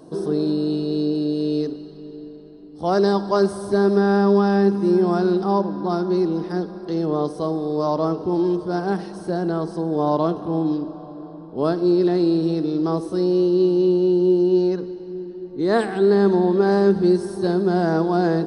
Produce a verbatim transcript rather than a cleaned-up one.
بصير خلق السماوات والأرض بالحق وصوركم فأحسن صوركم وإليه المصير يعلم ما في السماوات